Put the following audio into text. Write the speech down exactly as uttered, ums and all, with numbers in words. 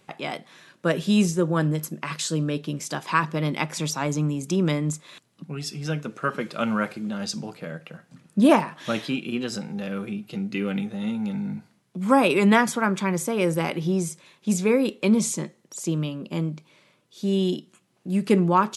yet, but he's the one that's actually making stuff happen and exercising these demons. Well, he's, he's like the perfect unrecognizable character. Yeah. Like, he, he doesn't know he can do anything, and... Right, and that's what I'm trying to say, is that he's he's very innocent seeming, and he... You can watch